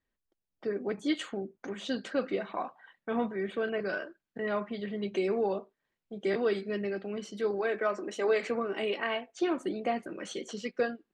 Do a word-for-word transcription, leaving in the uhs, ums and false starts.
对，我基础不是特别好，然后比如说那个 N L P，就是你给我你给我一个那个东西，就我也不知道怎么写，我也是问 A I 这样子应该怎么写，其实跟